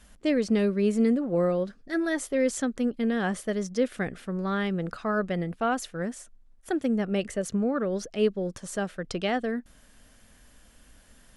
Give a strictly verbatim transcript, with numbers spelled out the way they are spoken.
There is no reason in the world, unless there is something in us that is different from lime and carbon and phosphorus, something that makes us mortals able to suffer together.